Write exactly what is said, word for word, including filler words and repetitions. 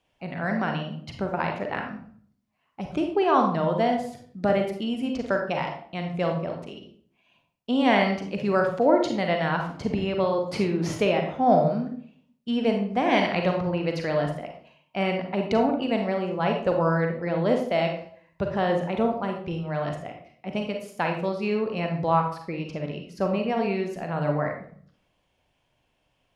and earn money to provide for them. I think we all know this, but it's easy to forget and feel guilty. And if you are fortunate enough to be able to stay at home, even then, I don't believe it's realistic. And I don't even really like the word realistic because I don't like being realistic. I think it stifles you and blocks creativity. So maybe I'll use another word.